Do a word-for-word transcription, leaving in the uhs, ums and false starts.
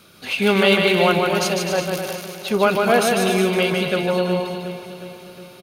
You may be one person, but to one person you may be the world.